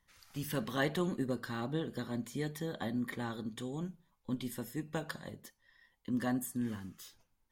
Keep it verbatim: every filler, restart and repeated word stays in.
Die Verbreitung über Kabel garantierte einen klaren Ton und die Verfügbarkeit im ganzen Land.